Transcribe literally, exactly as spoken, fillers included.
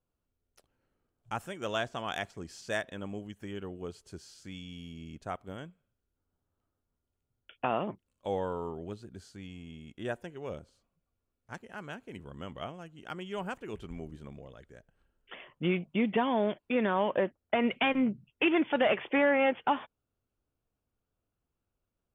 I think the last time I actually sat in a movie theater was to see Top Gun. Oh. Or was it to see? Yeah, I think it was. I can. I mean, I can't even remember. I don't like. I mean, you don't have to go to the movies no more like that. You you don't. You know. It, and and even for the experience. Oh,